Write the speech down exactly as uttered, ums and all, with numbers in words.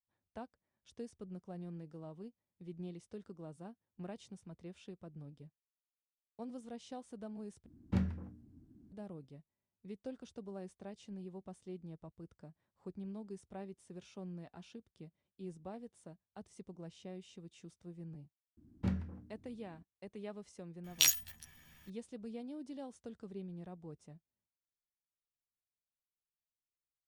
так, что из-под наклоненной головы виднелись только глаза, мрачно смотревшие под ноги. Он возвращался домой из дороги, ведь только что была истрачена его последняя попытка хоть немного исправить совершенные ошибки и избавиться от всепоглощающего чувства вины. Это я, это я во всем виноват. Если бы я не уделял столько времени работе,